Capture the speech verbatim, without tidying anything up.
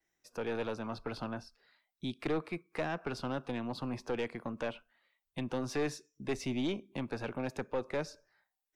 historias de las demás personas. Y creo que cada persona tenemos una historia que contar. Entonces decidí empezar con este podcast